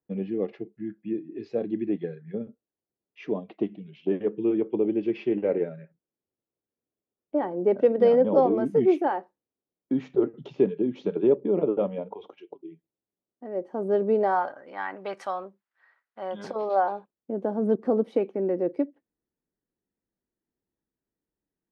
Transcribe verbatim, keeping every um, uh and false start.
teknoloji var. Çok büyük bir eser gibi de gelmiyor. Şu anki teknolojiyle yapılı yapılabilecek şeyler yani. Yani depreme Yani dayanıklı oldu? olması üç güzel. üç dört iki senede, üç senede yapıyor adam yani koskoca kuleyi. Evet, hazır bina yani beton, eee, Evet. tuğla ya da hazır kalıp şeklinde döküp